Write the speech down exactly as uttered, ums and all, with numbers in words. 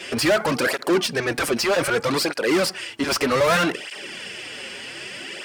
ofensiva contra el head coach de mente ofensiva, enfrentándose entre ellos, y los que no lo hagan